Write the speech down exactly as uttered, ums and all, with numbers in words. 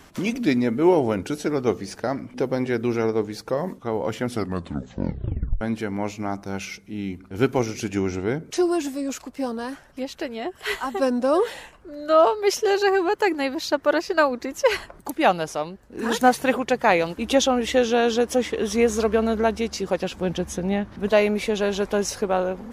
Nigdy nie było w Łęczycy lodowiska. To będzie duże lodowisko, około osiemset metrów. Będzie można też i wypożyczyć łyżwy. Czy łyżwy już kupione? Jeszcze nie. A będą? No, myślę, że chyba tak. Najwyższa pora się nauczyć. Kupione są. Tak? Już na strychu czekają. I cieszą się, że, że coś jest zrobione dla dzieci, chociaż w Łęczycy nie. Wydaje mi się, że, że to jest chyba